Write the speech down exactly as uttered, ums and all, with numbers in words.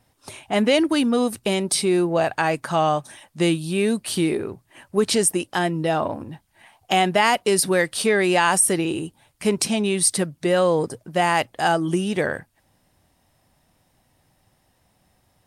And then we move into what I call the U Q, which is the unknown. And that is where curiosity continues to build that uh, leader.